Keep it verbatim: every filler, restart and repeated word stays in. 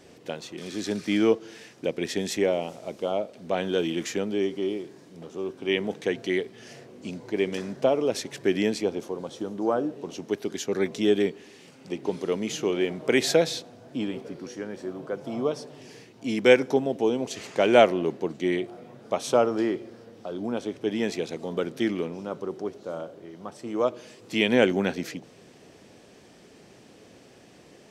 En ese sentido, la presencia acá va en la dirección de que nosotros creemos que hay que incrementar las experiencias de formación dual. Por supuesto que eso requiere de compromiso de empresas y de instituciones educativas y ver cómo podemos escalarlo, porque pasar de algunas experiencias a convertirlo en una propuesta eh, masiva tiene algunas dificultades.